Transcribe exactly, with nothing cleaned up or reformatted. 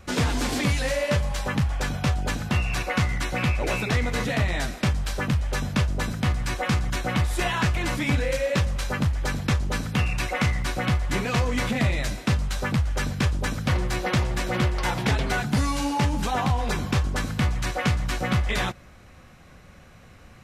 Got to feel it. What's the name of the jam? Say I can feel it. You know you can. I've got my groove on. And I'm